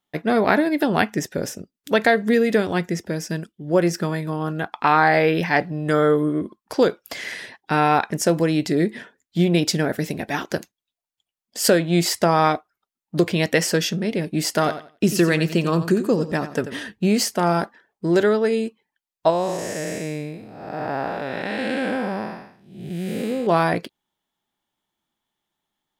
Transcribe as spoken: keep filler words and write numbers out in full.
like, no, I don't even like this person. Like, I really don't like this person. What is going on? I had no clue. Uh, and so what do you do? You need to know everything about them. So you start looking at their social media. You start, is, is there, there anything, anything on Google, Google about, about them? them? You start literally, oh, like,